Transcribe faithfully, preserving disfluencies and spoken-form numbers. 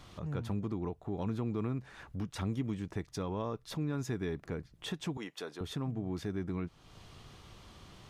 그러니까 음. 정부도 그렇고 어느 정도는 장기 무주택자와 청년 세대, 그러니까 최초 구입자죠. 신혼부부 세대 등을